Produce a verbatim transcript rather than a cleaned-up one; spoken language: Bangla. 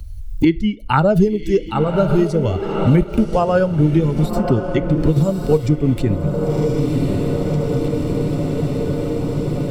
এটি আরাভেনুতে আলাদা হয়ে যাওয়া মেট্টুপালায়ম রোডে অবস্থিত একটি প্রধান পর্যটন কেন্দ্র।